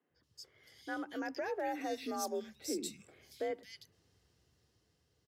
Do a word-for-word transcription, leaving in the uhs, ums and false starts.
Now, my brother has marbles too, but